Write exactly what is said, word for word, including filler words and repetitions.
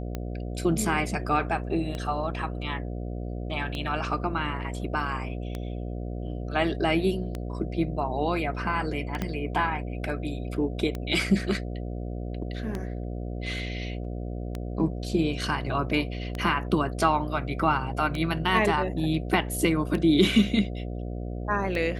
คุณทรายสกอตแบบเออเขาทำงานแนวนี้เนาะแล้วเขาก็มาอธิบายอืมแล้วแล้วยิ่งคุณพิมพ์บอกโอ้อย่าพลาดเลยนะทะเลใต้เนี่ยกระบี่ภูเก็ตเนี่ย ค่ะโอเคค่ะเดี๋ยวออยไปหาตั๋วจองก่อนดีกว่า ตอนนี้มันน่าได้จะเลยมีค่ะแฟลชเซลล์พอดี ได้เลย